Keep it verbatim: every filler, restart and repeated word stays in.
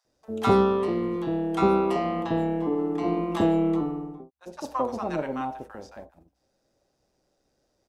Let's just focus on the remate for a second.